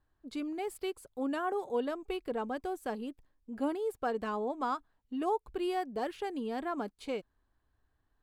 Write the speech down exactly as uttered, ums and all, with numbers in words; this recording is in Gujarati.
જિમ્નેસ્ટિક્સ ઉનાળું ઓલિમ્પિક રમતો સહિત ઘણી સ્પર્ધાઓમાં લોકપ્રિય દર્શનીય રમત છે.